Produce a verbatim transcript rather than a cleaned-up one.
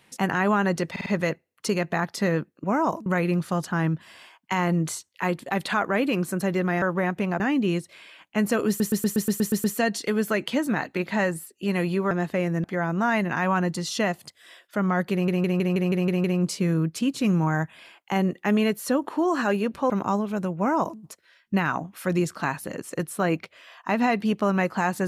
And I wanted to pivot to get back to world writing full time. And I, I've taught writing since I did my Ramping Up nineties. And so it was, was, was, was, was, was such, it was like kismet because, you know, you were M F A and then you're online, and I wanted to shift from marketing, getting, getting, getting, getting, getting, getting to teaching more. And I mean, it's so cool how you pull from all over the world now for these classes. It's like, I've had people in my classes